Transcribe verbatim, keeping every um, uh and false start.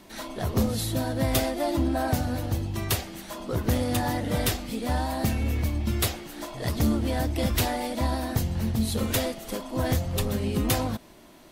La voz suave del mar vuelve a respirar, la lluvia que caerá sobre este cuerpo y moja.